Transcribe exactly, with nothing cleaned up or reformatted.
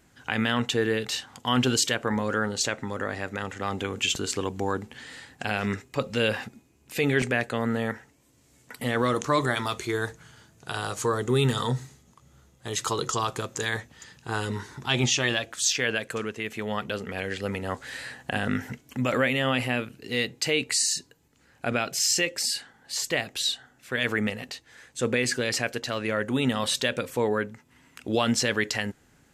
I mounted it onto the stepper motor, and the stepper motor I have mounted onto just this little board. Um, put the fingers back on there, and I wrote a program up here uh, for Arduino. I just called it clock up there. Um, I can share that share that code with you if you want. Doesn't matter. Just let me know. Um, but right now I have it takes about six steps for every minute. So basically, I just have to tell the Arduino step it forward once every ten.